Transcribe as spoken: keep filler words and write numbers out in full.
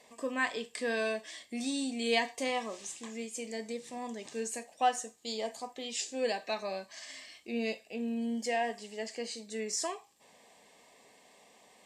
en commun et que Lee il est à terre parce qu'il voulait essayer de la défendre et que Sakura se fait attraper les cheveux là par euh, une, une ninja du village caché de son.